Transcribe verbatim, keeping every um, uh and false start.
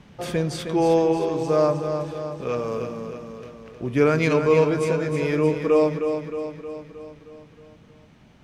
Finsko za uh, udělení Nobelovy ceny míru pro